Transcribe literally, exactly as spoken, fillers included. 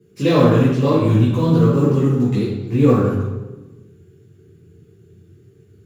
इतले ऑर्डरींतलो unicorn rubber balloon bouquet री order कर.